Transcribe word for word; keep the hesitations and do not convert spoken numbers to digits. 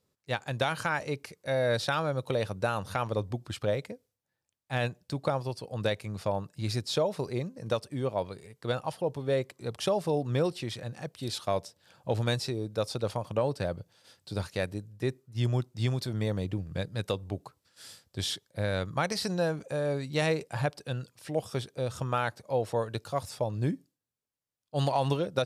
Ja, en daar ga ik uh, samen met mijn collega Daan gaan we dat boek bespreken. En toen kwamen we tot de ontdekking van, hier zit zoveel in, in dat uur al. Ik ben afgelopen week, heb ik zoveel mailtjes en appjes gehad over mensen dat ze daarvan genoten hebben. Toen dacht ik, ja, dit, dit, hier, moet, hier moeten we meer mee doen met, met dat boek. Dus, uh, maar het is een, uh, uh, jij hebt een vlog ges, uh, gemaakt over de kracht van nu. Onder andere, dat